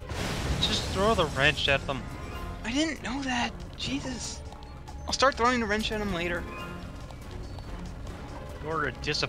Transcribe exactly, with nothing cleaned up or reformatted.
Just throw the wrench at them. I didn't know that. Jesus. I'll start throwing the wrench at them later. You're a disappointment.